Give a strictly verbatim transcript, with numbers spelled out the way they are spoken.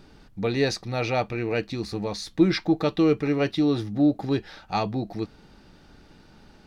Блеск ножа превратился во вспышку, которая превратилась в буквы, а буквы